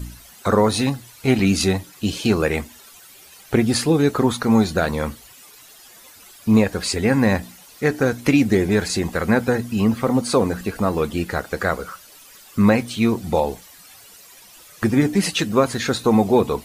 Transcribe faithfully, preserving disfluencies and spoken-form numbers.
Рози, Элизе и Хиллари. Предисловие к русскому изданию. Метавселенная – это три дэ-версия интернета и информационных технологий как таковых. Мэтью Болл. К две тысячи двадцать шестому году